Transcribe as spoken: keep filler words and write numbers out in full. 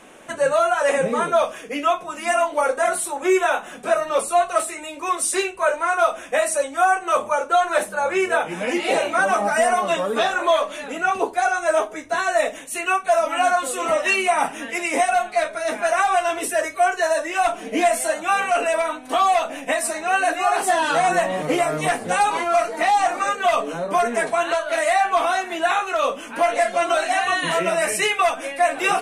de dólares, hermano, y no pudieron guardar su vida, pero nosotros sin ningún cinco, hermano, el Señor nos guardó nuestra vida. Y mis hermanos cayeron enfermos y no buscaron el hospital, sino que doblaron sus rodillas y dijeron que esperaban la misericordia de Dios, y el Señor los levantó, el Señor les dio las sanidades, y aquí estamos. ¿Por qué, hermano? Porque cuando creemos hay milagros, porque cuando, cuando decimos que el Dios